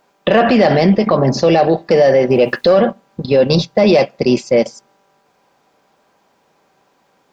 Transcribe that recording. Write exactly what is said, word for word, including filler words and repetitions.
Rápidamente comenzó la búsqueda de director, guionista y actrices.